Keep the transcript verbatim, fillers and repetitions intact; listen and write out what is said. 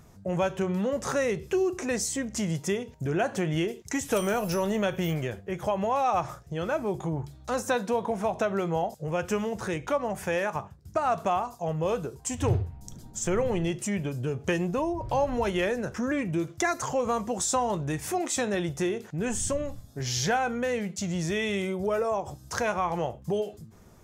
On va te montrer toutes les subtilités de l'atelier Customer Journey Mapping. Et crois-moi, il y en a beaucoup. Installe-toi confortablement, on va te montrer comment faire pas à pas en mode tuto. Selon une étude de Pendo, en moyenne, plus de quatre-vingts pour cent des fonctionnalités ne sont jamais utilisées ou alors très rarement. Bon,